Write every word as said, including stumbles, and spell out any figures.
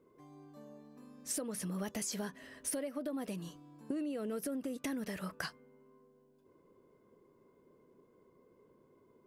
そもそも私はそれほどまでに海を望んでいたのだろうか。